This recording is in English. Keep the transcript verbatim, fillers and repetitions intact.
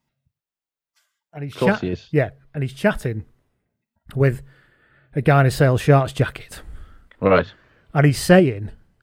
And he's of course chat- he is. Yeah, and he's chatting with a guy in a sales sharks jacket. Right. And he's saying